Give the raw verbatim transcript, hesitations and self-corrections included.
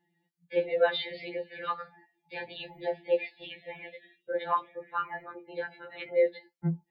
Der überschüssige Pflock, der neben das Textilfeld, wird aufgefangen und wiederverwendet.